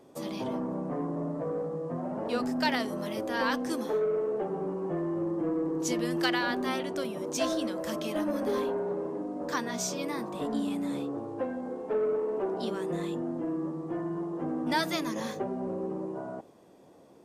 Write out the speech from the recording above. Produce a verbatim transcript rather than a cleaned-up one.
される。欲から生まれた悪魔。自分から与えるという慈悲のかけらもない。悲しいなんて言えない。言わない。なぜなら